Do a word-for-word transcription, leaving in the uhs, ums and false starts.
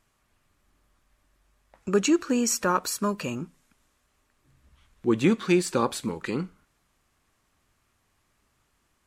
Would you please stop smoking? Would you please stop smoking?